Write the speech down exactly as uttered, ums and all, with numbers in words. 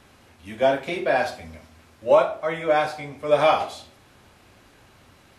You got to keep asking them. What are you asking for the house?